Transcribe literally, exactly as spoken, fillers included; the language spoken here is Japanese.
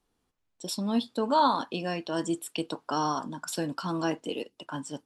じゃ、その人が意外と味付けとか、なんかそういうの考えてるって感じだ